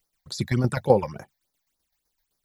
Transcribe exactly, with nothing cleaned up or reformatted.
kaksikymmentäkolme